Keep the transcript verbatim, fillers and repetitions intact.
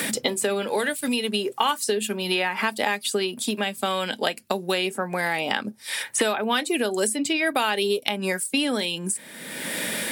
And so in order for me to be off social media, I have to actually keep my phone like away from where I am. So I want you to listen to your body and your feelings.